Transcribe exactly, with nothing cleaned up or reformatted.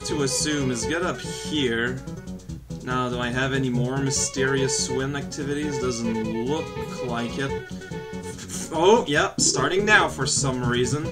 to assume is get up here. Now, do I have any more mysterious swim activities? Doesn't look like it. Oh, yep, starting now for some reason.